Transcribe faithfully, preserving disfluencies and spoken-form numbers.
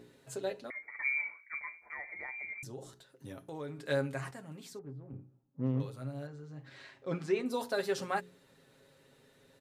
Leitner. Sucht. Ja. Und ähm, da hat er noch nicht so gesungen. Mhm. So, sondern, und Sehnsucht, da habe ich ja schon mal